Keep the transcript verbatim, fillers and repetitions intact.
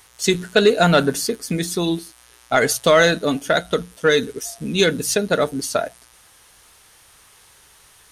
Typically another six missiles are stored on tractor trailers near the center of the site.